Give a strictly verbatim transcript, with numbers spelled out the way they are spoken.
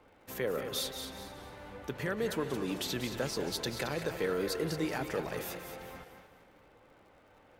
Pharaohs. The pyramids were believed to be vessels to guide the pharaohs into the afterlife.